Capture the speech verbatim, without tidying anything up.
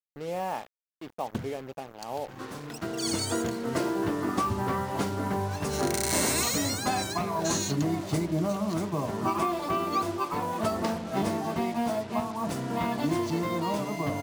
เนี่ยอีกสองเดือนจะแต่งแล้ว